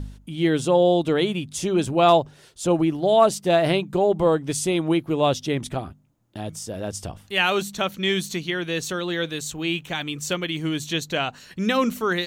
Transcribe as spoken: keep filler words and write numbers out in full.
years old, or eighty-two as well. So we lost uh, Hank Goldberg the same week we lost James Caan. That's uh, that's tough. Yeah, it was tough news to hear this earlier this week. I mean, somebody who is just uh, known for